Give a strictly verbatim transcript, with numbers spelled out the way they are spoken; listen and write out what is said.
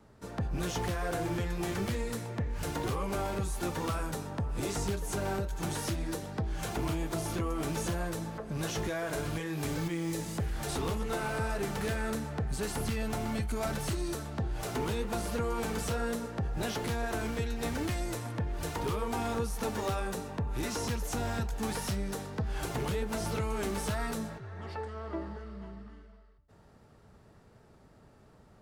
Наш карамельный мир дома рос тепла, и сердце отпустил. Мы построим сами наш карамельный мир, словно оригами за стенами квартир. Мы построим сами наш карамельный мир. Дома рос тепла, и сердце отпустил. Мы построим сами.